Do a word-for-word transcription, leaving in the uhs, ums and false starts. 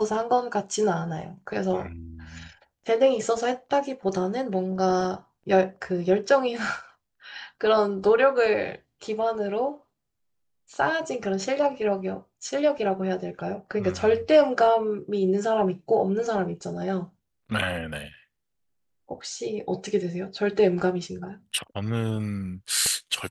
한 것 같지는 않아요. 그래서 음, 재능이 있어서 했다기보다는 뭔가 열, 그 열정이나 그런 노력을 기반으로 쌓아진 그런 실력이라고, 실력이라고 해야 될까요? 그러니까 음, 절대음감이 있는 사람 있고 없는 사람 있잖아요. 네네. 혹시 어떻게 되세요? 절대음감이신가요? 저는